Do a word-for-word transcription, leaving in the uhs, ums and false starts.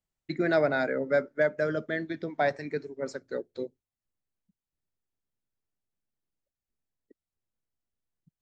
क्यों ना बना रहे हो, वेब वेब डेवलपमेंट भी तुम पाइथन के थ्रू कर सकते हो अब तो।